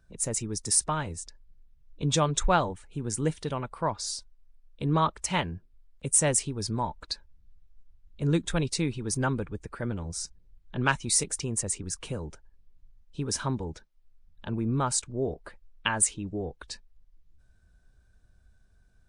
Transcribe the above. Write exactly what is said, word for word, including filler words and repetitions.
it says he was despised. In John twelve, he was lifted on a cross. In Mark ten, it says he was mocked. In Luke twenty-two, he was numbered with the criminals, and Matthew sixteen says he was killed. He was humbled, and we must walk as he walked.